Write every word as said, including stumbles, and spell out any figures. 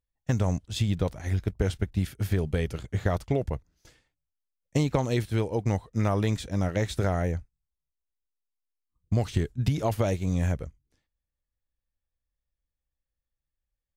En dan zie je dat eigenlijk het perspectief veel beter gaat kloppen. En je kan eventueel ook nog naar links en naar rechts draaien. Mocht je die afwijkingen hebben.